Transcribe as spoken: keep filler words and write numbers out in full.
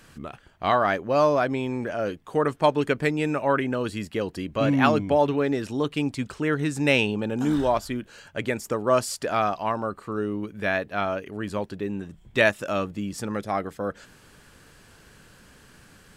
Nah. All right. Well, I mean, uh, court of public opinion already knows he's guilty, but mm. Alec Baldwin is looking to clear his name in a new lawsuit against the Rust uh, Armor crew that uh, resulted in the death of the cinematographer